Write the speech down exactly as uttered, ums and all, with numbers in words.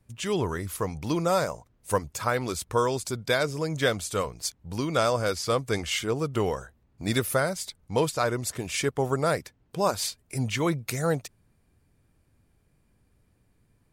Jewelry from Blue Nile. From timeless pearls to dazzling gemstones, Blue Nile has something she'll adore. Need it fast? Most items can ship overnight. Plus, enjoy guaranteed